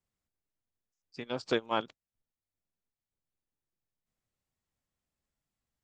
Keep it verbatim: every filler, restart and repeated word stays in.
si no estoy mal.